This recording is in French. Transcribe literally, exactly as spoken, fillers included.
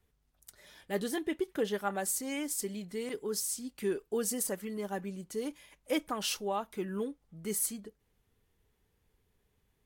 La deuxième pépite que j'ai ramassée, c'est l'idée aussi que oser sa vulnérabilité est un choix que l'on décide